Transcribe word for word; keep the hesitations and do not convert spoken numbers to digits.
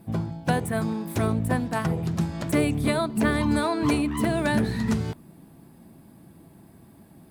bottom, front and back. Take your time, no need to rush.